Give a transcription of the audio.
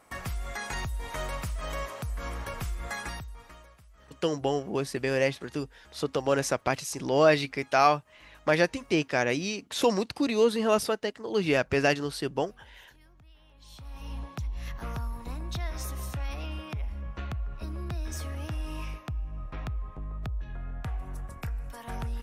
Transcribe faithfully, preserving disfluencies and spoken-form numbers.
Tão bom, vou ser bem honesto pra tu. Não sou tão bom nessa parte assim, lógica e tal. Mas já tentei, cara. E sou muito curioso em relação à tecnologia. Apesar de não ser bom,